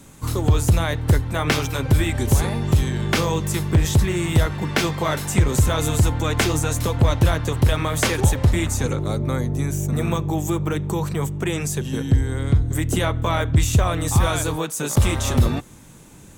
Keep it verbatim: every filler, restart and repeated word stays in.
Его знает, как нам нужно двигаться. Роути пришли, я купил квартиру. Сразу заплатил за сто квадратов прямо в сердце Питера. Одно единственное. Не могу выбрать кухню в принципе, ведь я пообещал не связываться с китченом.